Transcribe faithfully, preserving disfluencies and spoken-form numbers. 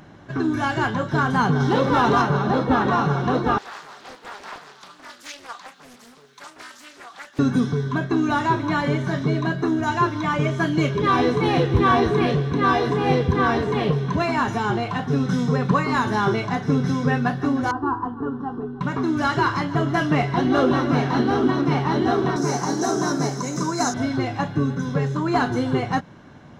တူတာကလောကလာလောကလာလောကလာလောကတူတူမတူတာကပညာရေးစနစ်မတူတာကပညာရေးစနစ်ပညာရေးစနစ်ပညာရေးစနစ်ပညာရေးစနစ်ပညာရေးစနစ်ဘွဲရတာလဲအတူတူပဲဘွဲရတာလဲအတူတူပဲမတူတာကအလုံးလက်မဲ့မတူတာကအလုံးလက်မဲ့အလုံးလက်မဲ့အလုံးလက်မဲ့အလုံးလက်မဲ့အလုံးလက်မဲ့ငိုးရခြင်းလဲအတူတူပဲဆိုးရခြင်းလဲ